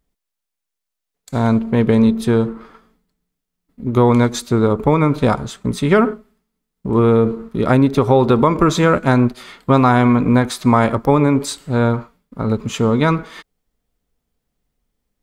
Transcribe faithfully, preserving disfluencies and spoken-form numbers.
And maybe I need to go next to the opponent. Yeah, as you can see here, uh, I need to hold the bumpers here, and when I'm next to my opponent, uh, let me show again.